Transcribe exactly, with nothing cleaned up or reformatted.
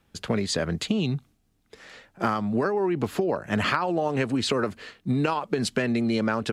twenty seventeen. Um, where were we before? And how long have we sort of not been spending the amount of